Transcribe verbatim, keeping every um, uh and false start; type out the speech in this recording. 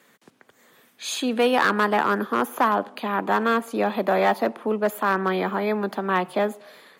شیوه عمل آنها سلب کردن است یا هدایت پول به سرمایه‌های متمرکز